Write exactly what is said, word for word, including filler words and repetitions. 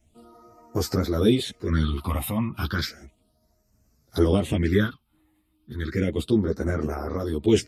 os trasladéis con el corazón a casa, al hogar familiar, en el que era costumbre tener la radio puesta.